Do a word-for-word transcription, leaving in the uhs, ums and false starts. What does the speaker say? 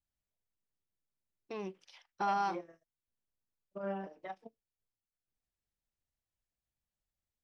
Ừ. Ờ,